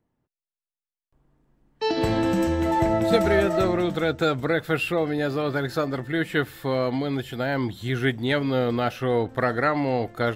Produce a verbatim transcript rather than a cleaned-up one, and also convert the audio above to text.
Всем привет, доброе утро, это Breakfast Show, меня зовут Александр Плющев. Мы начинаем ежедневную нашу программу.